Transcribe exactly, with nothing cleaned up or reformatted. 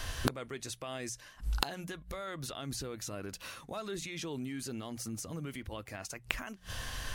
About Bridge of Spies and The Burbs. I'm so excited. While there's usual news and nonsense on the movie podcast, I can't